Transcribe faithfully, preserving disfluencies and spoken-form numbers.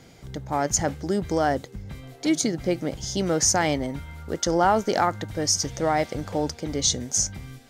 octopods have blue blood due to the pigment hemocyanin, which allows the octopus to thrive in cold conditions.